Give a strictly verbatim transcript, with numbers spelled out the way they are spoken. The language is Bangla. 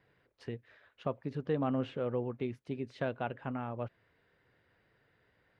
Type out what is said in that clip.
সবকিছুতেই মানুষ রোবোটিক্স, চিকিৎসা, কারখানা বা